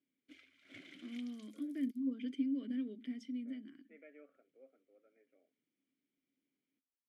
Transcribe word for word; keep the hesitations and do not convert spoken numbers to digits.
哦，嗯，感觉我是听过，但是我不太确定在哪里。那边就有很多很多的那种